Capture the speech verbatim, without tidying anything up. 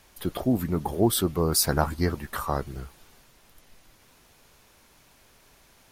te trouve une grosse bosse à l'arrière du crâne.